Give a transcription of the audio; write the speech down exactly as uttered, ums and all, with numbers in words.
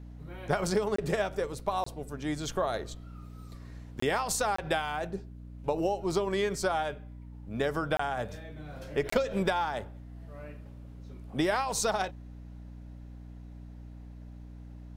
Amen. That was the only death that was possible for Jesus Christ. The outside died, but what was on the inside never died. Amen. It couldn't die. Right. The outside